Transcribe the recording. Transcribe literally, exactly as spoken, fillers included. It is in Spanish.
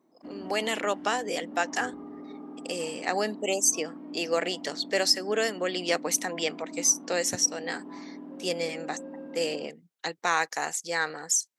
Buena ropa de alpaca, eh, a buen precio y gorritos, pero seguro en Bolivia, pues también, porque es toda esa zona tienen bastante alpacas, llamas.